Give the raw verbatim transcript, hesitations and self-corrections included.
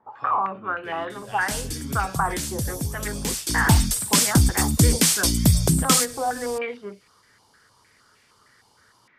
forma, né? Não vai só aparecer, tem que também buscar, correr atrás disso. Então, me planeje.